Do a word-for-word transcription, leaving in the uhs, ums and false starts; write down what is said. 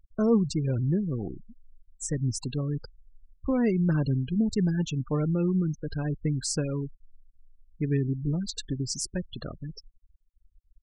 "Oh dear, no," said Mister Doric. "Pray, madam, do not imagine for a moment that I think so." He really blushed to be suspected of it.